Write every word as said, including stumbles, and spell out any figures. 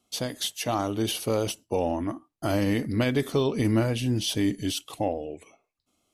Sex child is first born, a medical emergency is called.